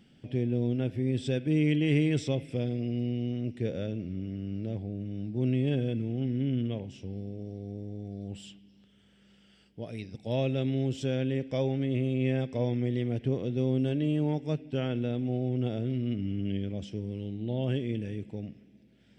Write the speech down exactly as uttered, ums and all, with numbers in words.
يقاتلون في سبيله صفا كأنهم بنيان مرصوص. وإذ قال موسى لقومه يا قوم لم تؤذونني وقد تعلمون أني رسول الله إليكم